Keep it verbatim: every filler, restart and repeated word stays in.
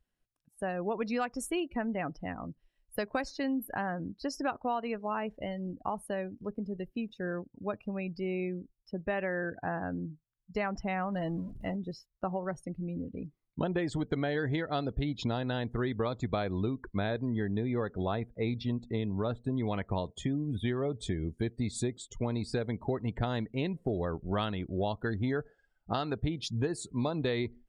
So what would you like to see come downtown? So questions um, just about quality of life, and also look into the future. What can we do to better um, downtown and, and just the whole Ruston community? Mondays with the Mayor here on the Peach nine ninety-three, brought to you by Luke Madden, your New York Life agent in Ruston. You want to call two oh two, five six two seven. Courtney Keim in for Ronnie Walker here on the Peach this Monday.